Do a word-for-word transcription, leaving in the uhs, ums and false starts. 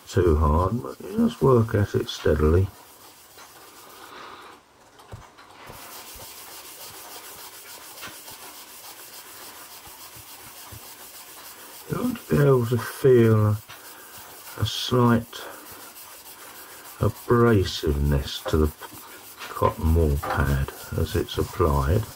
too hard, but you just work at it steadily. You want to be able to feel a, a slight abrasiveness to the cotton wool pad as it's applied.